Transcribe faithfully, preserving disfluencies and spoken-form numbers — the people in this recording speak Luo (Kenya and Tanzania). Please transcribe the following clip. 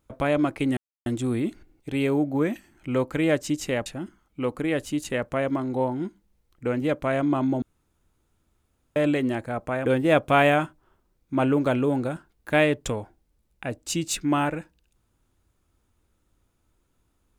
apaya ma Kinyanjui, rie Ugwe, lokri achiche acha, lokri achiche apaya ma Ngong, donji apaya ma Mombele nyaka apaya, donji apaya ma Lunga Lunga, kaeto achich mar